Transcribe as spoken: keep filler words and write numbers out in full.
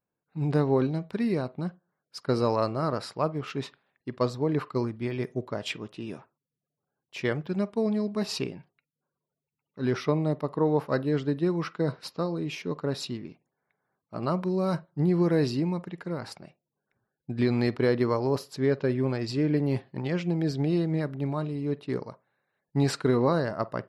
«Довольно приятно», — сказала она, расслабившись и позволив колыбели укачивать ее. «Чем ты наполнил бассейн?» Лишенная покровов одежды девушка стала еще красивей. Она была невыразимо прекрасной. Длинные пряди волос цвета юной зелени нежными змеями обнимали ее тело, не скрывая, а подчеркивая,